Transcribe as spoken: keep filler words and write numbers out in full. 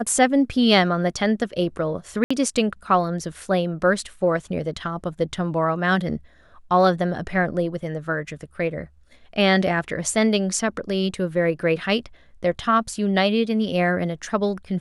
At seven p m on the tenth of April, three distinct columns of flame burst forth near the top of the Tomboro mountain, all of them apparently within the verge of the crater. And after ascending separately to a very great height, their tops united in the air in a troubled,